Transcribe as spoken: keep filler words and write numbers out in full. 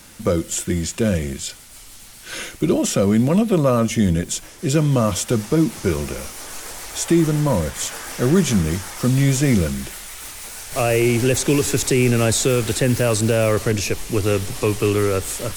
boats these days. But also in one of the large units is a master boat builder, Stephen Morris, originally from New Zealand. I left school at fifteen and I served a ten thousand hour apprenticeship with a boat builder, a, a